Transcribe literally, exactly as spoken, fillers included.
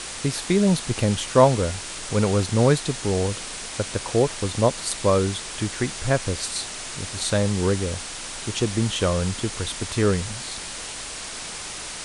These feelings became stronger when it was noised abroad that the court was not disposed to treat Papists with the same rigour which had been shown to Presbyterians.